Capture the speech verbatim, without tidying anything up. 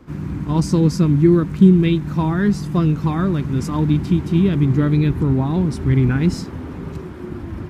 Also some European-made cars, fun car like this Audi T T. I've been driving it for a while. It's pretty nice.